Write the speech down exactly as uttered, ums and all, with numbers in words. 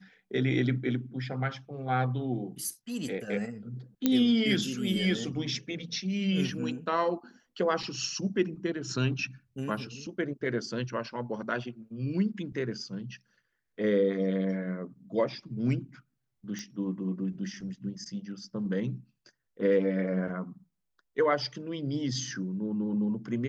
ele, ele, ele puxa mais para um lado... Espírita, é, é, né? Isso, diria, isso, né? Do espiritismo uhum. e tal, que eu acho super interessante, uhum. eu acho super interessante, eu acho uma abordagem muito interessante, é, gosto muito dos, do, do, do, dos filmes do Insidious também. É, eu acho que no início, no, no, no primeiro